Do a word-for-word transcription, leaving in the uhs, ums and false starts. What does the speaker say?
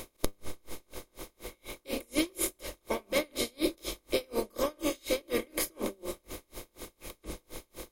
Existe en Belgique et au Grand-Duché de Luxembourg.